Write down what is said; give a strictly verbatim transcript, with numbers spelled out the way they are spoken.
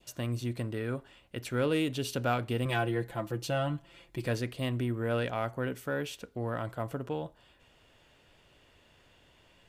things you can do. It's really just about getting out of your comfort zone, because it can be really awkward at first or uncomfortable.